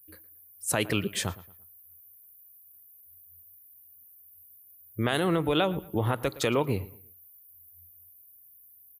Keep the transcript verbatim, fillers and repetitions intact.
Cycle rickshaw. मैंने उन्हें बोला, वहां तक चलोगे?